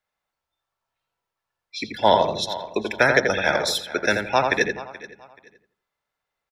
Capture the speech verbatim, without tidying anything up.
He paused, looked back at the house, but then pocketed it.